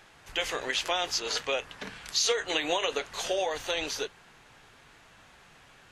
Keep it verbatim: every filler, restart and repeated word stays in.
different responses, but certainly one of the core things that